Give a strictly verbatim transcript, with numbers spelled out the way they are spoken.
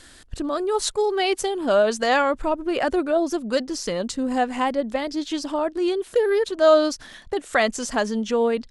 But among your schoolmates and hers, there are probably other girls of good descent who have had advantages hardly inferior to those that Frances has enjoyed.